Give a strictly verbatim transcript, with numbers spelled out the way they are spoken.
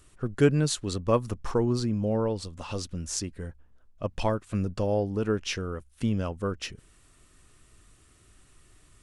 Her goodness was above the prosy morals of the husband-seeker, apart from the dull literature of female virtue.